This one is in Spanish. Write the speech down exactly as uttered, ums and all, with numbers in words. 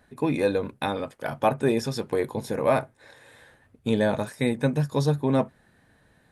Uy, a lo- a- aparte de eso se puede conservar. Y la verdad es que hay tantas cosas que una